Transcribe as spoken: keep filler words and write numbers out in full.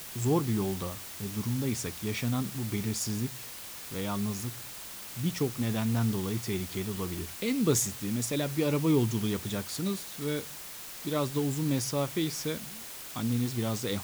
zor bir yolda ve durumdaysak yaşanan bu belirsizlik ve yalnızlık birçok nedenden dolayı tehlikeli olabilir. En basiti mesela bir araba yolculuğu yapacaksınız ve biraz da uzun mesafe ise anneniz biraz da